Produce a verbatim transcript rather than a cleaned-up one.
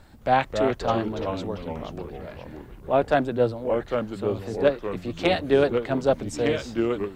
back, back to a time to when, time it was when it was working properly. Right. A lot of times it doesn't work. A lot of times it so doesn't if, work. If you can't do it, and it comes up and says,